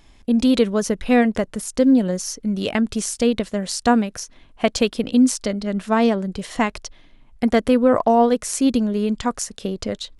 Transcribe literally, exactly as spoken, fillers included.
Indeed, it was apparent that the stimulus, in the empty state of their stomachs, had taken instant and violent effect, and that they were all exceedingly intoxicated.